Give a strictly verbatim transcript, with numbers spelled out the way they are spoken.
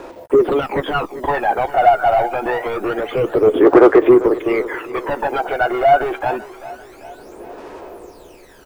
Es una cosa buena, ¿no? Para cada uno de, de nosotros. Yo creo que sí, porque de tantas nacionalidades, tan